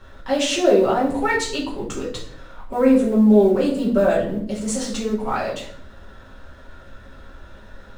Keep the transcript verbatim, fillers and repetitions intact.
I assure you I am quite equal to it, or even a more weighty burden if necessity required.